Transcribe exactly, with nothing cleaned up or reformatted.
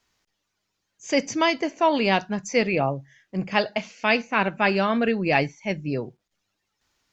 Sut mae detholiad naturiol yn cael effaith ar fioamrywiaeth heddiw?